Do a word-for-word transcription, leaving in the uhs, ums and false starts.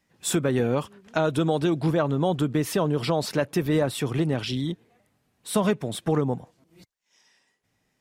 Ce bailleur a demandé au gouvernement de baisser en urgence la T V A sur l'énergie, sans réponse pour le moment.